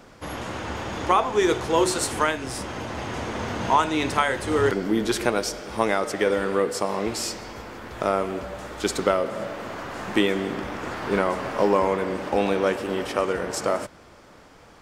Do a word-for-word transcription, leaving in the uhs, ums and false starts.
Probably the closest friends on the entire tour. And we just kind of hung out together and wrote songs um, just about being, you know, alone and only liking each other and stuff.